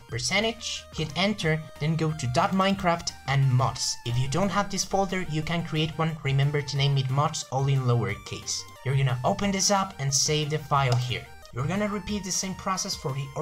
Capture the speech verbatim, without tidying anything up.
percentage, hit enter, then go to .minecraft and mods. If you don't have this folder, you can create one. Remember to name it mods, all in lowercase. You're gonna open this up and save the file here. You're gonna repeat the same process for the